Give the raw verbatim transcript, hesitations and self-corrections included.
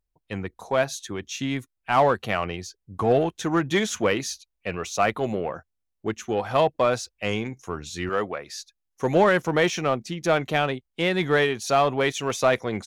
in the quest to achieve our county's goal to reduce waste and recycle more, which will help us aim for zero waste. For more information on Teton County Integrated Solid Waste and Recycling